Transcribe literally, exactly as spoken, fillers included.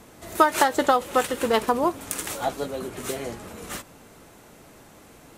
পার্টটা আছে টপ পার্টটা একটু দেখাবো। আচ্ছা ব্যাগ একটু দেখেন।